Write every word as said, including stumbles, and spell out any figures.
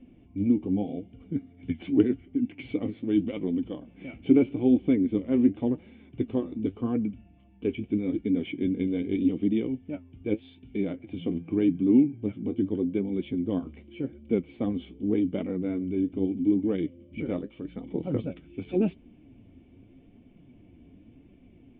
nuke them all, it's way, it sounds way better on the car. Yeah. So that's the whole thing. So every color, the car, the car that you did in a, in, a, in, in, a, in your video, yeah. that's yeah, it's a sort of grey blue, but but we call it demolition dark. Sure. That sounds way better than the call blue grey sure. metallic, for example. one hundred percent. So, and that's